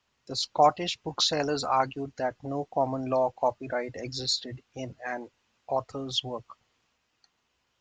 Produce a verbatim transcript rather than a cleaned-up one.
The Scottish booksellers argued that no common law copyright existed in an author's work.